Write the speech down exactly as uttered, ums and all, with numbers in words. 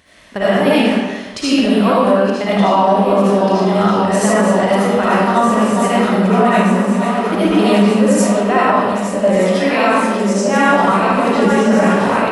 But at length, teetering over, and all the old now assembled as if by constant sound and drawings, it began to whistle about that their curiosity was now on the